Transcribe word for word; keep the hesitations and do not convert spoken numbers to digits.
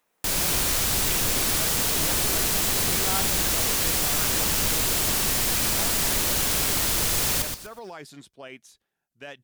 Several license plates that